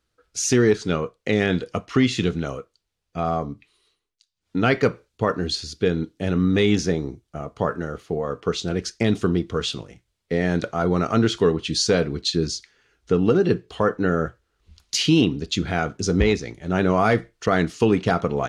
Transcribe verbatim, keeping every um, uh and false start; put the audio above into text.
serious note and appreciative note, um, NICA Partners has been an amazing uh, partner for Personetics and for me personally. And I want to underscore what you said, which is the limited partner team that you have is amazing. And I know I try and fully capitalize